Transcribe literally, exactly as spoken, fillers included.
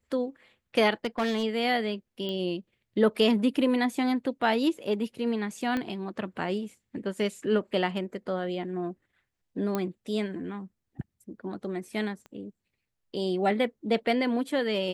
tú quedarte con la idea de que lo que es discriminación en tu país es discriminación en otro país. Entonces, lo que la gente todavía no, no entiende, ¿no? Como tú mencionas. Y, y igual de, depende mucho de